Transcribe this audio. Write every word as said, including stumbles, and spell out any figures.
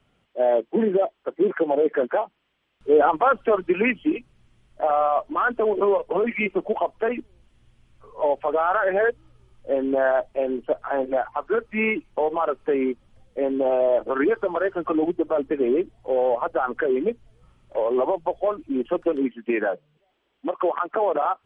guriga safiirka maraykanka ambassador delisi maanta wuxuu hoygiisa ku qabtay oo fagaaro ahayd xafladii oo maaragtay xorriyadda maraykanka loogu dabaaldegayay oo hadda aan ka imid oo laba boqol iyo soddon iyo sideedaad marka waxaan ka wadaa